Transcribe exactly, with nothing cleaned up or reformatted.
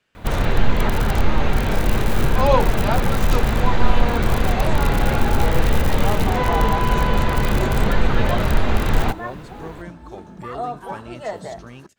Oh, that was the former... wellness program called Building Financial Strength